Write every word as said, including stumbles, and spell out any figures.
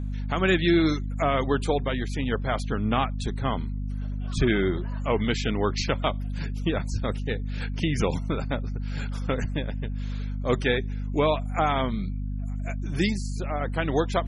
How many of you uh, were told by your senior pastor not to come to a mission workshop? Yes, okay. Kiesel. Okay. Well, um, these uh, kind of workshops